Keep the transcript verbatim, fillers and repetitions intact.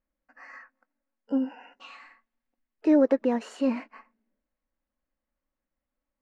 嗯，对我的表现。